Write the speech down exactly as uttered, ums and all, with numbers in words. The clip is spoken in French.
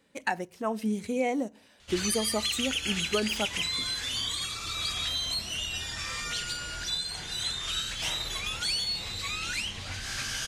avec l'envie réelle de vous en sortir une bonne fois pour toutes.